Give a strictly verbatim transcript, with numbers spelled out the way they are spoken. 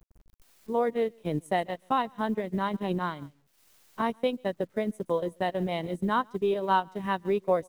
Lord Itkin said at five hundred ninety-nine. I think that the principle is that a man is not to be allowed to have recourse